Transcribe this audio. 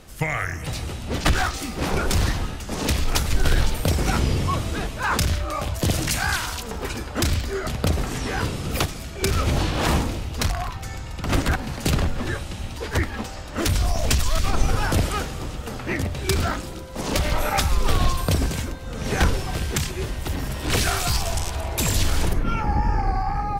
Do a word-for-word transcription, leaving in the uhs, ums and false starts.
Fight!